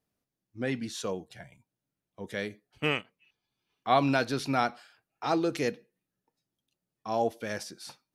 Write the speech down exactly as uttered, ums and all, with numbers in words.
maybe so, Kane. Okay? Hmm. I'm not just not, I look at all facets